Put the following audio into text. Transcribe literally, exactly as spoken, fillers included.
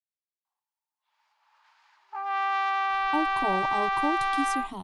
I'll call, I'll call to kiss your hand.